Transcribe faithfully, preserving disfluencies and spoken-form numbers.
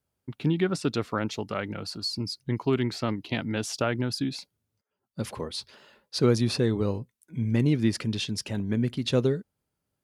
Can you give us a differential diagnosis, including some can't-miss diagnoses? Of course. So as you say, Will, many of these conditions can mimic each other.